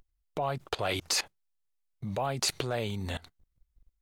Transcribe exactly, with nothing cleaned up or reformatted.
Bike plate, bike plane.